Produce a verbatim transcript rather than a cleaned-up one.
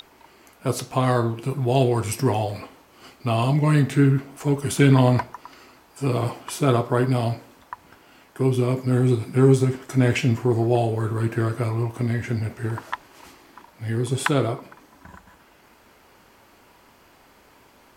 That's the power that the wall wart is drawn. Now I'm going to focus in on the setup right now. Goes up, and there's a, there's a connection for the wall wart right there. I got a little connection up here. And here's the setup.